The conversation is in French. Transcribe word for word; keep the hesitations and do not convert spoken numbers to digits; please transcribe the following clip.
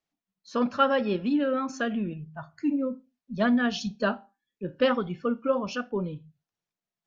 Son travail est vivement salué par Kunio Yanagita, le père du folklore japonais.